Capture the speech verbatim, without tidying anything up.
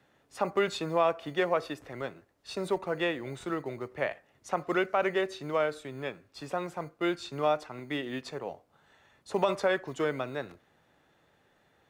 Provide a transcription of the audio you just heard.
산불 진화 기계화 시스템은 신속하게 용수를 공급해 산불을 빠르게 진화할 수 있는 지상 산불 진화 장비 일체로 소방차의 구조에 맞는